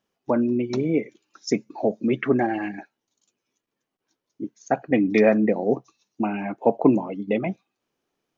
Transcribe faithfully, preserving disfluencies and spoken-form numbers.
วันนี้สิบหกมิถุนาอีกสักหนึ่งเดือนเดี๋ยวมาพบคุณหมออีกได้ไหม